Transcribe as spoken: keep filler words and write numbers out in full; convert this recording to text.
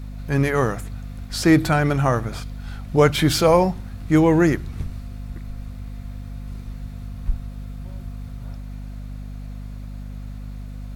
in the earth. Seed time and harvest. What you sow, you will reap.